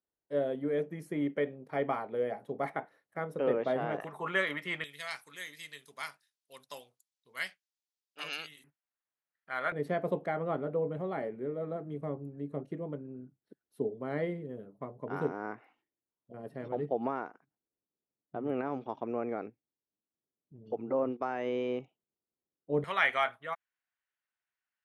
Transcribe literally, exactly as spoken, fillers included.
เอ่อ ยู เอส ดี ซี เป็นไทยบาทเลยอ่ะถูกป่ะข้ามสเต็ปไปใช่ไหมคุณคุณเลือกอีกวิธีหนึ่งใช่ป่ะคุณเลือกอีกวิธีหนึ่งถูกป่ะโอนตรงถูกไหมเอาที่อ่าแล้วในแชร์ประสบการณ์มาก่อนแล้วโดนไปเท่าไหร่หรือแล้วแล้วมีความมีความคิดว่ามันสูงไหมเออความความรู้สึกอ่าแชร์มาดิของผมอ่ะแป๊บนึงนะผมขอคำนวณก่อนผมโดนไปโอนเท่าไหร่ก่อนยอด